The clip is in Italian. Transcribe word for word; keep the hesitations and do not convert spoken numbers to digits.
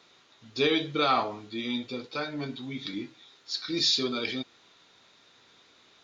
David Brown di Entertainment Weekly scrisse una recensione